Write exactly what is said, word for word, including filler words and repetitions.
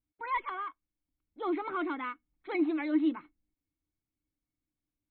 不要吵了，有什么好吵的？专心玩游戏吧。